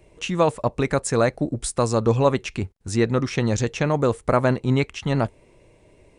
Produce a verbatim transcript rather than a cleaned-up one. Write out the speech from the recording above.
Číval v aplikaci léku Upstaza do hlavičky. Zjednodušeně řečeno byl vpraven injekčně na